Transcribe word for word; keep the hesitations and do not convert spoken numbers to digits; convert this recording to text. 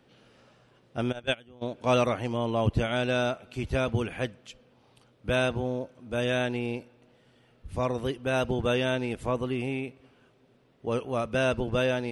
أما بعد، قال رحمه الله تعالى: كتاب الحج. باب بيان فرض باب بيان فضله وباب بيان